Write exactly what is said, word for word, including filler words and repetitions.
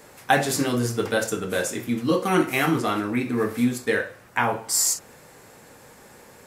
I just know this is the best of the best. If you look on Amazon and read the reviews, they're out.